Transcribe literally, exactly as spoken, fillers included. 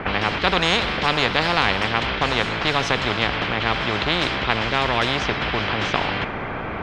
นะครับเจ้าตัวนี้ความละเอียดได้เท่าไหร่นะครับความละเอียดที่เขาเซตอยู่เนี่ยนะครับอยู่ที่หนึ่งพันเก้าร้อยยี่สิบคูณหนึ่งพันสองร้อย